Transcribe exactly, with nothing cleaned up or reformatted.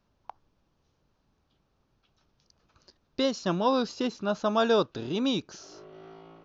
песня можешь сесть на самолет ремикс